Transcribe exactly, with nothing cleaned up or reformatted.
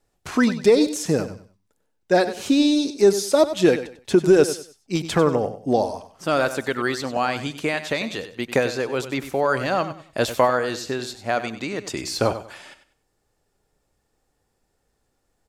predates him, that he is subject to this eternal law. So that's a good reason why he can't change it, because it was before him as far as his having deity. So